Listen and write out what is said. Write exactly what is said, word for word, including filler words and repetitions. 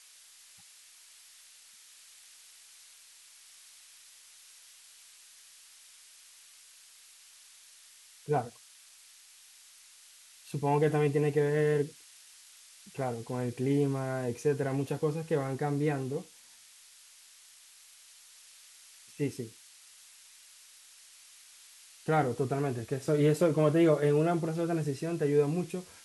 Claro. Supongo que también tiene que ver, claro, con el clima, etcétera, muchas cosas que van cambiando. Sí, sí. Claro, totalmente. Es que eso, y eso, como te digo, en una- un proceso de transición te ayuda mucho